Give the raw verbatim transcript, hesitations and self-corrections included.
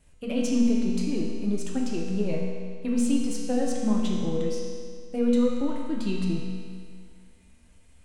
In eighteen fifty-two, in his twentieth year, he received his first marching orders. They were to report for duty